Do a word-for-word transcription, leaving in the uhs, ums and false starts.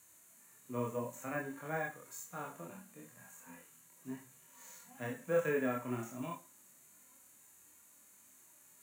どうぞさらに輝くスターとなってください、ね。はい、ではそれではこの朝も